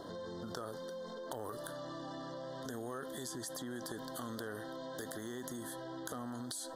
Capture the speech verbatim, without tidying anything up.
dot org. The work is distributed under the Creative Commons